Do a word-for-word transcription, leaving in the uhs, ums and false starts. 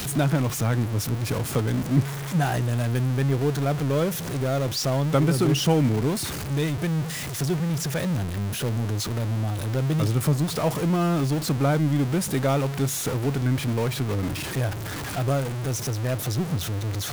Jetzt nachher noch sagen, was wirklich auch verwenden. Nein, nein, nein, wenn, wenn die rote Lampe läuft, egal ob Sound... Dann bist du im Show-Modus? Nee, ich bin, ich versuche mich nicht zu verändern im Show-Modus oder normal. Also, dann bin also ich du versuchst auch immer so zu bleiben, wie du bist, egal ob das rote Lämpchen leuchtet oder nicht? Ja, aber das, das Verb versuchen ist schon so, das